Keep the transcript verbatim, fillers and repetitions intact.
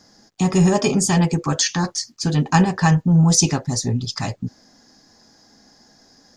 Er gehörte in seiner Geburtsstadt zu den anerkannten Musikerpersönlichkeiten.